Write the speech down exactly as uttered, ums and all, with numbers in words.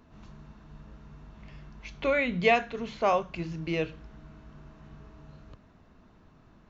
что едят русалки сбер